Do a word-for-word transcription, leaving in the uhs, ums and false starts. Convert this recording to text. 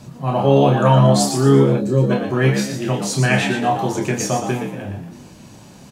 on a hole and you're almost through and the drill bit breaks and you don't smash your knuckles against something. And